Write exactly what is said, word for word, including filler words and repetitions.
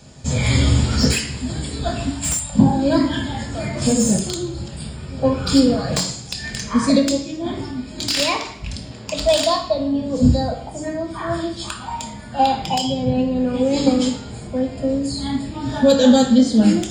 Ayah. Okay. You see the Pokemon? Yeah. If I got the new, the cool ones, and, and then you know, waiting. What about this one?